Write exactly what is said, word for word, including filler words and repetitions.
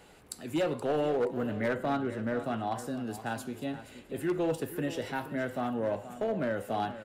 if you have a goal or run a marathon, there was a marathon in Austin this past weekend. If your goal is to finish a half marathon or a whole marathon,